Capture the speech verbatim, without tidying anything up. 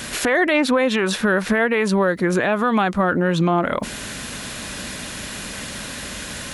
Fair day's wages for a fair day's work is ever my partner's motto.